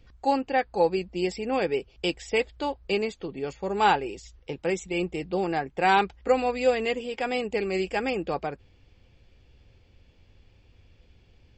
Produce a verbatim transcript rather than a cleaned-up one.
contra COVID diecinueve, excepto en estudios formales. El presidente Donald Trump promovió enérgicamente el medicamento a partir